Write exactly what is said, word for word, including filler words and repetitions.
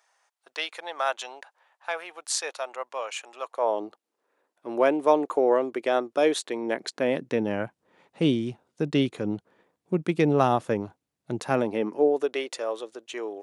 The deacon imagined how he would sit under a bush and look on, and when Von Koren began boasting next day at dinner, he, the deacon, would begin laughing and telling him all the details of the duel.